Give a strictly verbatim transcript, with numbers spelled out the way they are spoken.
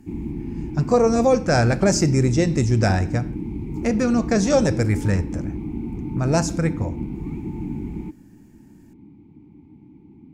Ancora una volta la classe dirigente giudaica ebbe un'occasione per riflettere, ma la sprecò.